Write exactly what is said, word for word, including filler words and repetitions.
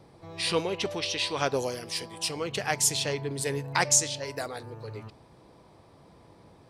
شما که پشت شهدا قایم شدید، شما که عکس شهید رو میزنید عکس شهید عمل میکنید.